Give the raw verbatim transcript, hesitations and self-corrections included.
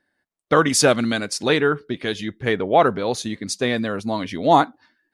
thirty-seven minutes later because you pay the water bill so you can stay in there as long as you want.